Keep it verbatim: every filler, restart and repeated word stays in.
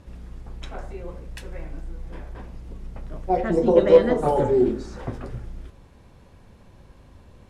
Trustee Cabanas is there. Trustee Cabanas.